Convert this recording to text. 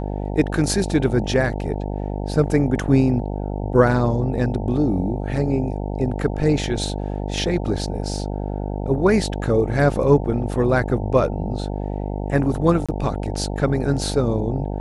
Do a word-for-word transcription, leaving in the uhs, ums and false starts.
It consisted of a jacket, something between brown and blue, hanging in capacious shapelessness, a waistcoat half open for lack of buttons, and with one of the pockets coming unsewn